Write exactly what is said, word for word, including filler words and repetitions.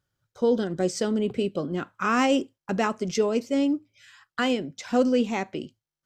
pulled on by so many people. Now, I, about the joy thing, I am totally happy